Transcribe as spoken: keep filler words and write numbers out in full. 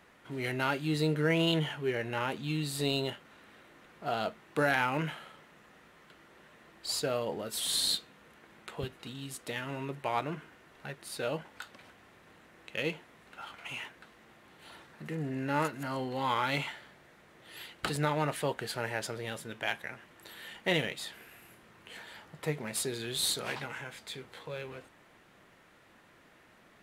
We are not using green. We are not using uh, brown. So let's put these down on the bottom, like so. Okay. Oh man. I do not know why. It does not want to focus when I have something else in the background. Anyways. I'll take my scissors so I don't have to play with